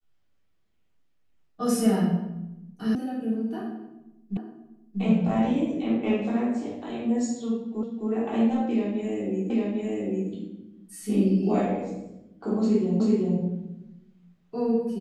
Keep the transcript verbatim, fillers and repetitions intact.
O sea, ajá, ¿de la pregunta? En París, en, en Francia, hay una estructura, hay una pirámide de vidrio, pirámide de vidrio. ¿Sí? Sí, ¿Cuál es? ¿Cómo se llama? ¿Cómo se llama? ok.